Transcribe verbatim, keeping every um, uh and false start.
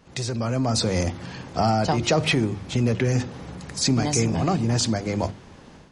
December ထဲမှာဆိုရင်အာဒီကြောက်ဖြူရင်းတဲ့တွဲစီမံကိန်းပေါ့နော်ရင်းတဲ့စီမံကိန်းပေါ့